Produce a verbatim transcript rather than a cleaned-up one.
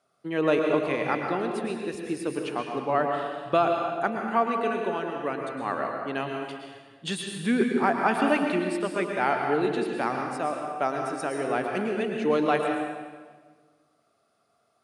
And you're like, okay, I'm going to eat this piece of a chocolate bar, but I'm probably going to go on a run tomorrow, you know? Just do, I, I feel like doing stuff like that really just balance out, balances out your life, and you enjoy life